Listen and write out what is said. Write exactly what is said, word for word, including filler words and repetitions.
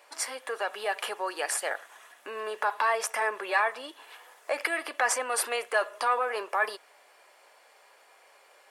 No sé todavía qué voy a hacer. Mi papá está en Briardy. Él quiere que pasemos mes de octubre en París.